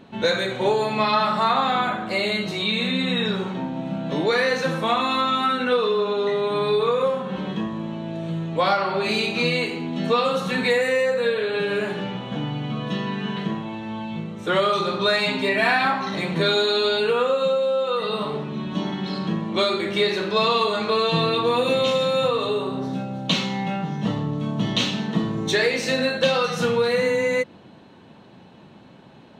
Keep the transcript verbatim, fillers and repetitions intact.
Let me pour my heart into you. Where's the fun? Oh, why don't we get close together? Throw the blanket out and cuddle. Look, the kids are blowing bubbles, chasing the ducks away.